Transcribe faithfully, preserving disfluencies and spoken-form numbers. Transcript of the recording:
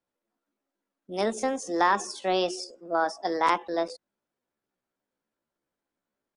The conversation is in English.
Nilsson's last race was a lacklustre